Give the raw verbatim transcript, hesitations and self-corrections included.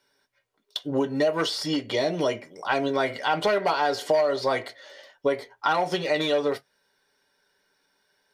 would never see again. Like, I mean, like, I'm talking about as far as, like, like I don't think any other